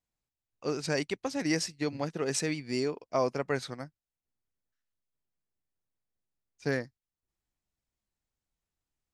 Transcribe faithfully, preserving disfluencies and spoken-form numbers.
O sea, ¿y qué pasaría si yo muestro ese video a otra persona? Sí.